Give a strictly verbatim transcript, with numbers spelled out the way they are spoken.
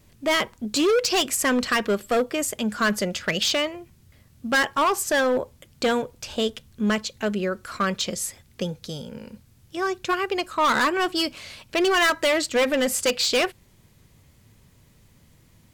that do take some type of focus and concentration, but also don't take much of your conscious thinking. You like driving a car. I don't know if you, if anyone out there has driven a stick shift.